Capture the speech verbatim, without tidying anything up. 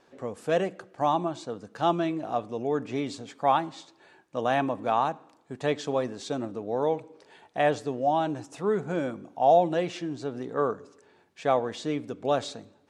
prophetic promise of the coming of the Lord Jesus Christ, the Lamb of God, who takes away the sin of the world, as the one through whom all nations of the earth shall receive the blessing